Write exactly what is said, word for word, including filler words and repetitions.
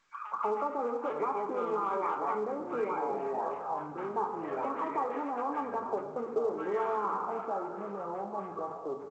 เขาก็จะรู้สึกว่าทีมเราอะทำได้สวยแบบต้องเข้าใจใช่ไหมว่ามันกระทบคนอื่นด้วยอะเข้าใจใช่ไหมว่ามันกระทบ